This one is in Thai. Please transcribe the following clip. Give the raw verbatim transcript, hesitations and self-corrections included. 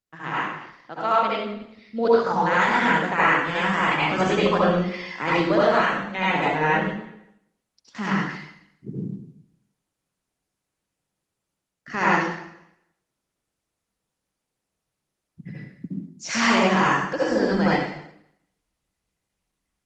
นะคะแล้วก็เป็นหมุดของร้านอาหารต่างๆเนี่ยค่ะแอนก็จะเป็นคนอยู่เบื้องหลังงานแบบนั้นค่ะค่ะใช่ค่ะก็คือเหมือน